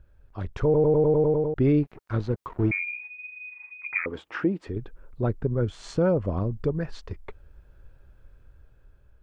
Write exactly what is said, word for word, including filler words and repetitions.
I tore big as a queen. I was treated like the most servile domestic.